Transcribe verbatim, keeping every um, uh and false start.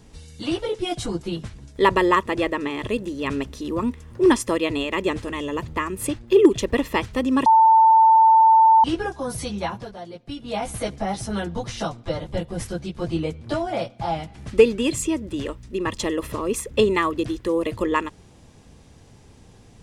Libri piaciuti: La ballata di Adamerri di Ian McEwan, Una storia nera di Antonella Lattanzi e Luce perfetta di Mar... Libro consigliato dalle P B S Personal Bookshopper per questo tipo di lettore è Del dirsi addio di Marcello Fois e in audio editore collana